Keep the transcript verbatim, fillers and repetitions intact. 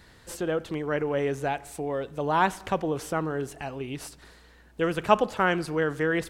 Stood out to me right away is that for the last couple of summers, at least, there was a couple times where various